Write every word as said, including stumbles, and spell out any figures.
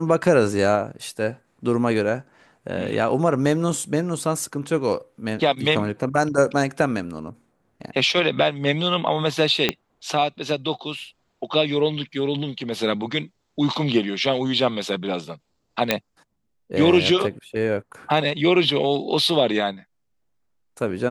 Bakarız ya işte duruma göre. Ee, Hmm. Ya umarım memnun memnunsan sıkıntı yok o mem Ya mem yıkamalıktan. Ben de öğretmenlikten memnunum. Yani. ya şöyle ben memnunum ama mesela şey saat mesela dokuz, o kadar yorulduk yoruldum ki mesela bugün uykum geliyor. Şu an uyuyacağım mesela birazdan. Hani Ee, yorucu, yapacak bir şey yok. hani yorucu o, o su var yani. Tabii canım.